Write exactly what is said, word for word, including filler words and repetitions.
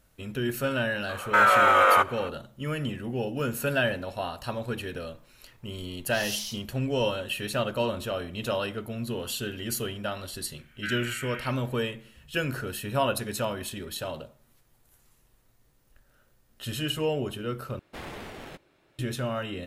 对于芬兰人来说是足够的，因为你如果问芬兰人的话，他们会觉得你在你通过学校的高等教育，你找到一个工作是理所应当的事情，也就是说他们会认可学校的这个教育是有效的。只是说我觉得可能学生而言，